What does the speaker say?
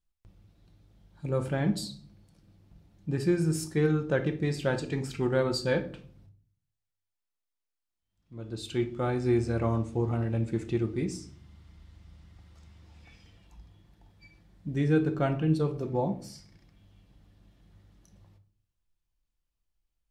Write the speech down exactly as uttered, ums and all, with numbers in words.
Hello friends, this is the Skil thirty piece ratcheting screwdriver set, but the street price is around four hundred fifty rupees. These are the contents of the box.